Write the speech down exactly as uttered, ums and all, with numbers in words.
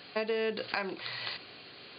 I did. I'm